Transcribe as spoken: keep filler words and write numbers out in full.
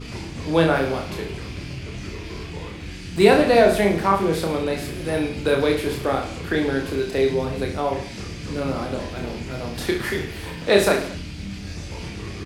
when I want to. The other day I was drinking coffee with someone, they, then the waitress brought creamer to the table, and he's like, oh, no, no, I don't, I don't, I don't do creamer. It's like,